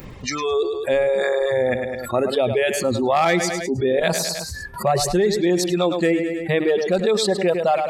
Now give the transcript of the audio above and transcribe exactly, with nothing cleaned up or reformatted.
de é, para diabetes asuais, U B S, faz três meses que não tem remédio. Cadê o secretário